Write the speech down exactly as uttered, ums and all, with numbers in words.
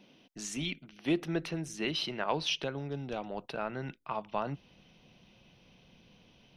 Sie widmeten sich in Ausstellungen der modernen Avantgarde.